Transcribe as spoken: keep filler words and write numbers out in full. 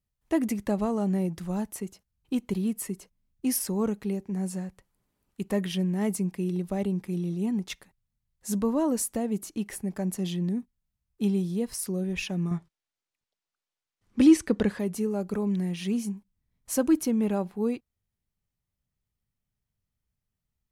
Так диктовала она и двадцать, и тридцать, и сорок лет назад. И также Наденька или Варенька или Леночка забывала ставить «икс» на конце «жену» или «е» в слове «шама». Близко проходила огромная жизнь, события мировой